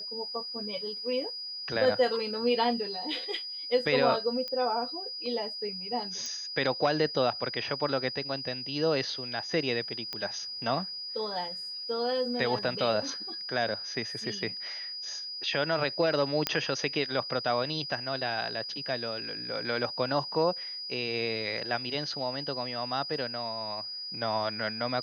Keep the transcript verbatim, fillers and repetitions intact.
como para poner el ruido, claro. Pero termino mirándola. Es pero, como hago mi trabajo y la estoy mirando. Pero ¿cuál de todas? Porque yo por lo que tengo entendido es una serie de películas, ¿no? Todas, todas me ¿Te gustan veo. Todas? Claro, sí, sí, sí, sí, sí. Yo no recuerdo mucho, yo sé que los protagonistas, ¿no? La, la chica lo, lo, lo, los conozco, eh, la miré en su momento con mi mamá, pero no, no, no, no me